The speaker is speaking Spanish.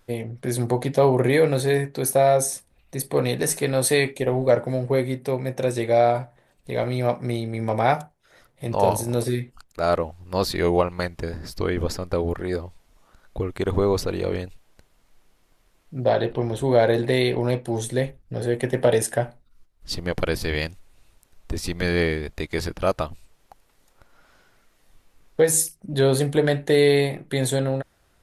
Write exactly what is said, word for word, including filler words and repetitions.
Eh, pues un poquito aburrido, no sé, tú estás disponible, es que no sé, quiero jugar como un jueguito mientras llega, llega mi, ma- mi, mi mamá, entonces No, no sé, claro, no, sí, yo igualmente estoy bastante aburrido. Cualquier juego estaría bien. dale, podemos jugar el de uno de puzzle, no sé qué te parezca. Sí me parece bien. Decime de, de qué se trata. Pues yo simplemente pienso en una.